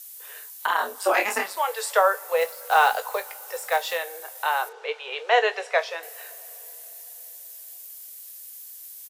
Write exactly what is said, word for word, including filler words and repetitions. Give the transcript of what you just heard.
Um, so I guess I just wanted to start with uh, a quick discussion, um, maybe a meta discussion